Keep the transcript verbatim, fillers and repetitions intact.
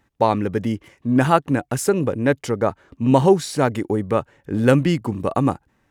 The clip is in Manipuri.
ꯄꯥꯝꯂꯕꯗꯤ ꯅꯍꯥꯛꯅ ꯑꯁꯪꯕ ꯅꯠꯇ꯭ꯔꯒ ꯃꯍꯧꯁꯥꯒꯤ ꯑꯣꯏꯕ ꯂꯝꯕꯤꯒꯨꯝꯕ ꯑꯃ